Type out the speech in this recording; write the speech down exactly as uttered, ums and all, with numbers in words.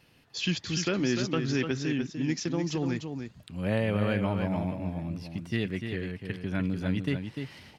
suivre tout ça, mais j'espère que vous avez passé une excellente journée. Ouais, ouais, ouais, on va en discuter avec quelques-uns de nos invités.